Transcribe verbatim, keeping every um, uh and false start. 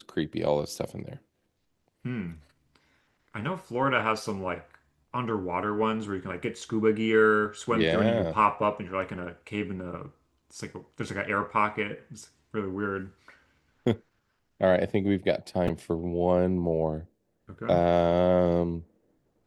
creepy, all this stuff in there. Hmm. I know Florida has some like underwater ones where you can like get scuba gear, swim through, and you can Yeah. pop up and you're like in a cave in a. It's like a, there's like an air pocket. It's really weird. All right, I think we've got time for one more. Okay. Um,